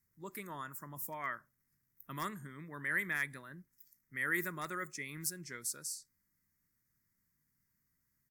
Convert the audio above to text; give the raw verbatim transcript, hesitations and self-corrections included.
looking on from afar, among whom were Mary Magdalene, Mary the mother of James and Joseph,